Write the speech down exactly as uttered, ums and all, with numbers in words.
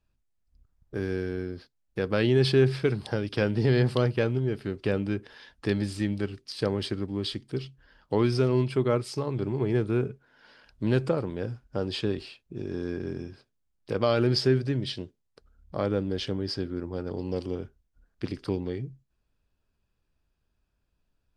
Ee, Ya ben yine şey yapıyorum. Yani kendi yemeğimi falan kendim yapıyorum. Kendi temizliğimdir, çamaşırı, bulaşıktır. O yüzden onun çok artısını almıyorum ama yine de minnettarım ya. Hani şey, ee, ya ben ailemi sevdiğim için ailemle yaşamayı seviyorum. Hani onlarla birlikte olmayı.